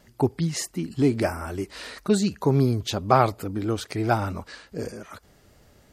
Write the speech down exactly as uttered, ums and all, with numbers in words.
copisti legali. Così comincia Bartleby lo scrivano, eh,